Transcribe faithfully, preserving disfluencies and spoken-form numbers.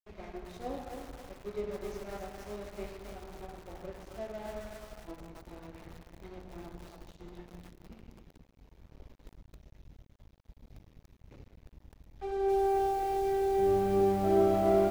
Darušov, tak budeme vyzvázať svoje piesne a môžeme popredstavať a mene Pána začneme.